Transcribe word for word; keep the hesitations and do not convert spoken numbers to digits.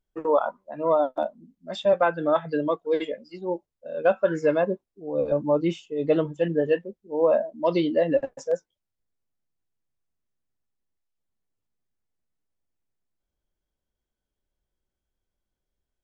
هو يعني هو مشى بعد ما راح الدنمارك ورجع زيزو، آه، غفل الزمالك وما رضيش، جاله مجدد جدد وهو ماضي للأهلي أساسا.